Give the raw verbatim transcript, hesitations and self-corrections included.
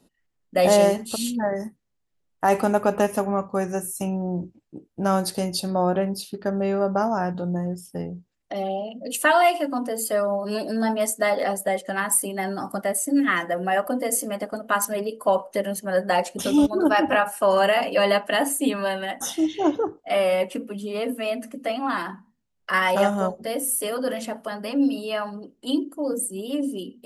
da É, pois gente. é. Aí quando acontece alguma coisa assim, na onde que a gente mora, a gente fica meio abalado, né? Eu sei. É, eu te falei que aconteceu n- na minha cidade, a cidade que eu nasci, né? Não acontece nada. O maior acontecimento é quando passa um helicóptero em cima da cidade, que todo mundo vai pra fora e olha pra cima, né? É o tipo de evento que tem lá. Aí Aham. aconteceu durante a pandemia, um- inclusive.